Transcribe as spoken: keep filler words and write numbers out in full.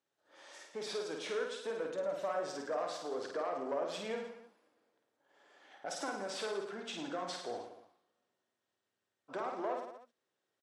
He says the church then identifies the gospel as God loves you. That's not necessarily preaching the gospel. God loves you.